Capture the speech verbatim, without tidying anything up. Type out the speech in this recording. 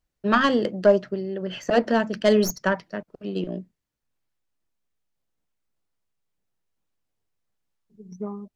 مع الدايت وال- والحسابات بتاعة الكالوريز بتاعتي بتاعت كل يوم. بالظبط.